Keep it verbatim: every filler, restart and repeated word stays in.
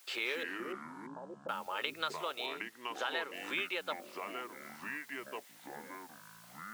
खेळ प्रामाणीक नासलो न्ही जाल्यार वीट येता.